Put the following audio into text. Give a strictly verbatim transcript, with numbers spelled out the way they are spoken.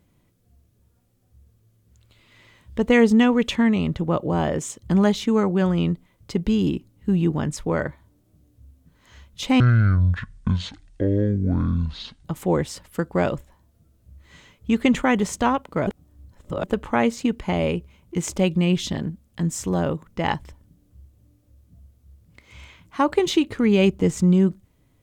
But there is no returning to what was unless you are willing to be who you once were. Change is always a force for growth. You can try to stop growth, but the price you pay is stagnation and slow death. How can she create this new